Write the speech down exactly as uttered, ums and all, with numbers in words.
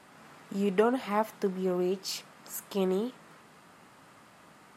You don't have to be rich, Skinny.